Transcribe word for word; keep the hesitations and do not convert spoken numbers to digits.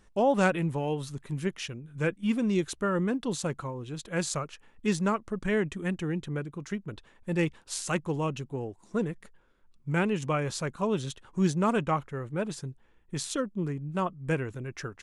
All that involves the conviction that even the experimental psychologist, as such, is not prepared to enter into medical treatment, and a psychological clinic, managed by a psychologist who is not a doctor of medicine, is certainly not better than a church.